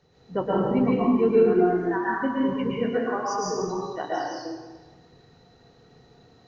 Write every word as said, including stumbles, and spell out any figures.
Dopo un primo periodo non importante, fece un percorso di buon successo.